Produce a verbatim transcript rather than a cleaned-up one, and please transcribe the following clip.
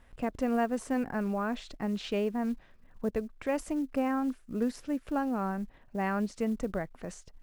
Captain Levison, unwashed, unshaven, with a dressing-gown loosely flung on, lounged in to breakfast.